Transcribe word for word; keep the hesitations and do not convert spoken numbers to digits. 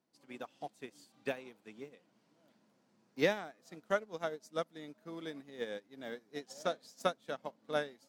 to be the hottest day of the year. Yeah, it's incredible how it's lovely and cool in here. You know, it's such such a hot place.